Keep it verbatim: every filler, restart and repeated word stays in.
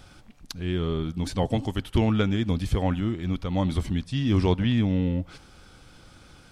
Et euh, donc c'est une rencontre qu'on fait tout au long de l'année dans différents lieux, et notamment à Maison Fumetti. Et aujourd'hui, on,